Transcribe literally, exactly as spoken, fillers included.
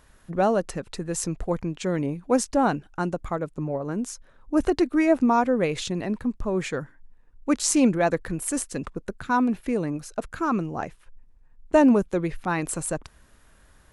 relative to this important journey was done on the part of the Morlands with a degree of moderation and composure, which seemed rather consistent with the common feelings of common life than with the refined susceptibility